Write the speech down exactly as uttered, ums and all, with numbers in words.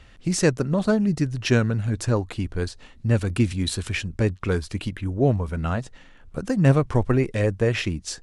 He said that not only did the German hotel keepers never give you sufficient bedclothes to keep you warm overnight, but they never properly aired their sheets.